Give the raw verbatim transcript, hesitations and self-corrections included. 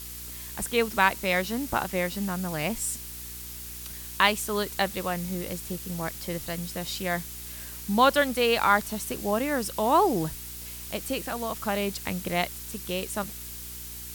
A scaled back version, but a version nonetheless. I salute everyone who is taking work to the Fringe this year. Modern day artistic warriors all. It takes a lot of courage and grit to get some